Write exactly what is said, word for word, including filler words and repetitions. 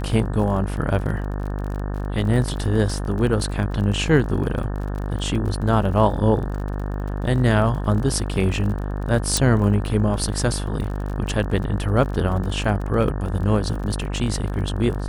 can't go on forever. In answer to this, the widow's captain assured the widow that she was not at all old. And now, on this occasion, that ceremony came off successfully, which had been interrupted on the Shap Road by the noise of Mister Cheesacre's wheels.